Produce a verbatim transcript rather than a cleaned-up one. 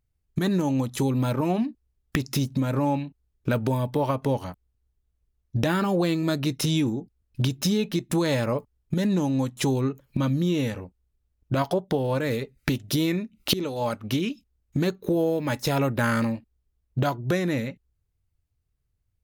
me nongo cul marom pi tic marom labongo apoka apoka. Dano weng ma gitiyo gitye ki twero me nongo cul ma myero dok opore pi gin ki luotgi me kwo macalo dano dok bene